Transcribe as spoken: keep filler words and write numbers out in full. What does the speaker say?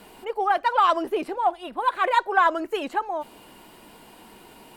นี่กูเลยต้องรอมึงสี่ชั่วโมงอีกเพราะว่าคราวที่แล้วกูรอมึงสี่ชั่วโมง